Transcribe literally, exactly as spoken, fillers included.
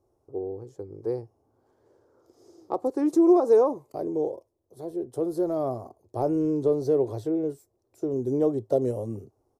해주셨는데 아파트 일 층으로 가세요. 아니 뭐 사실 전세나 반전세로 가실 수 있는 능력이 있다면